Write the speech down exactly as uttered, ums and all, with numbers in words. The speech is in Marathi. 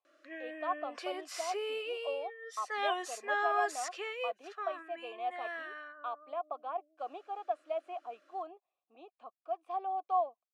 एका कंपनीच्या सीईओ आपल्या कर्मचाऱ्यांना अधिक पैसे देण्यासाठी आपला पगार कमी करत असल्याचे ऐकून मी थक्कच झालो होतो.